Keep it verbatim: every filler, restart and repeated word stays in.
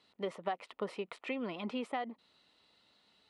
This vexed Pussy extremely, and he said,